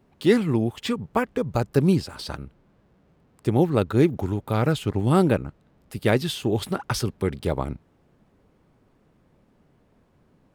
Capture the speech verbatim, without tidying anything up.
کینٛہہ لوٗکھ چھ بڈٕ بدتمیز آسان۔ تمو لگٲوۍ گلوکارس روانگن تکیاز سُہ اوس نہٕ اصل پٲٹھۍ گیوان۔